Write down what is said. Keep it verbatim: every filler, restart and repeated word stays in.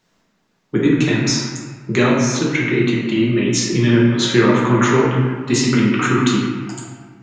Within camps, guards subjugated the inmates in an atmosphere of controlled, disciplined cruelty.